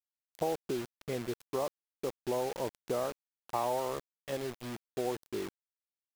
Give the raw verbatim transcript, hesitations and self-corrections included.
pulses can disrupt the flow of dark power energy forces